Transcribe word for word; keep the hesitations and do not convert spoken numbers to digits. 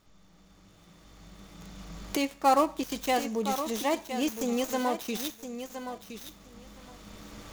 Ты в коробке сейчас будешь лежать, если не замолчишь.